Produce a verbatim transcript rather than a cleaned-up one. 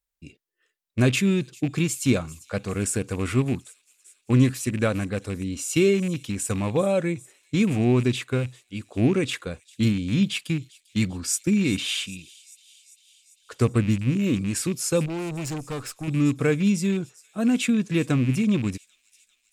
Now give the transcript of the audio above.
Ночуют у крестьян, которые с этого живут. У них всегда наготове и сенники, и самовары, и водочка, и курочка, и яички, и густые щи. Кто победнее, несут с собой в узелках скудную провизию, а ночуют летом где-нибудь